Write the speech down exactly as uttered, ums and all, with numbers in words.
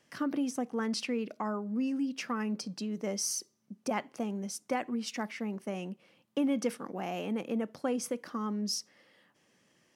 companies like Lend Street are really trying to do this debt thing, this debt restructuring thing in a different way, in a, in a place that comes